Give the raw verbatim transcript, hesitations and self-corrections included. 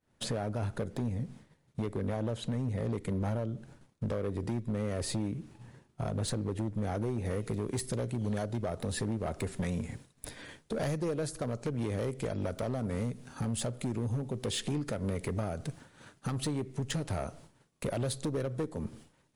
से आगाह करती हैं। ये कोई नया लफ्ज़ नहीं है, लेकिन बहरहाल दौर जदीद में ऐसी नस्ल वजूद में आ गई है कि जो इस तरह की बुनियादी बातों से भी वाकिफ़ नहीं है। तो अहद अलस्त का मतलब ये है कि अल्लाह ताला ने हम सब की रूहों को तश्कील करने के बाद हमसे ये पूछा था कि अलस्तु बिरब्बिकुम,